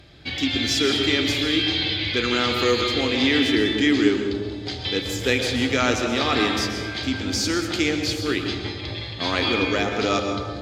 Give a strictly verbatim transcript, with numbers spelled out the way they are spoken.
Keeping the surf cams free. Been around for over twenty years here at Guru. That's thanks to you guys in the audience, keeping the surf cams free. All right, we're going to wrap it up.